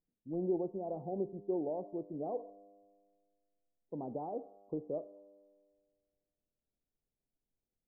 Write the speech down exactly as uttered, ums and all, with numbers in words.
When you're working out at home, if you feel lost working out, for my guys, push up.